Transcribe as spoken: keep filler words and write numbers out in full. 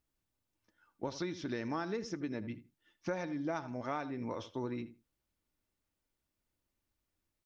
وصي سليمان ليس بنبي، فهل الله مغال وأسطوري؟